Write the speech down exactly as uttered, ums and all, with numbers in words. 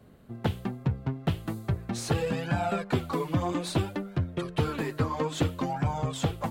C'est là que commence toutes les danses qu'on lance